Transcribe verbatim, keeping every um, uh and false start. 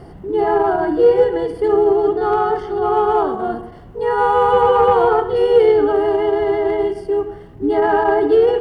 Няємесю нашла, ня білесю, ня